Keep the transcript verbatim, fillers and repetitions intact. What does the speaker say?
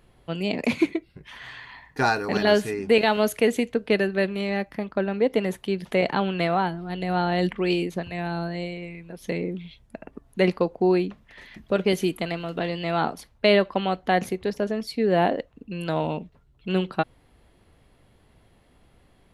o nieve. Claro, En bueno, los, sí. digamos que si tú quieres ver nieve acá en Colombia, tienes que irte a un nevado, a Nevado del Ruiz, o Nevado de, no sé, del Cocuy, porque sí tenemos varios nevados. Pero como tal, si tú estás en ciudad, no, nunca.